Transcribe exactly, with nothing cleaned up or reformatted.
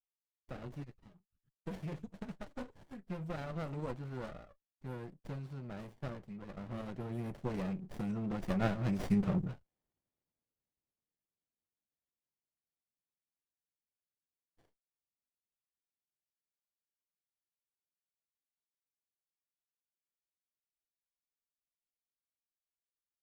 反正自己就不然的话，如果就是就是真是买票什么的，然后就因为拖延存这么多钱，那很心疼的。